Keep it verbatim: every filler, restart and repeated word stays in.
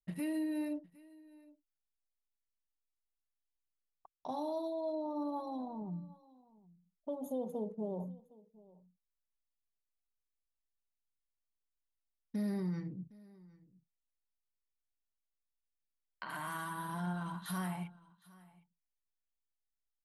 へえ、ああ、ほうほうほうほう。うん。ああ、はい。